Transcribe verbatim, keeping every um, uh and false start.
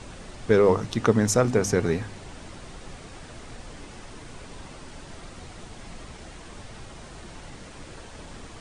pero aquí comienza el tercer día.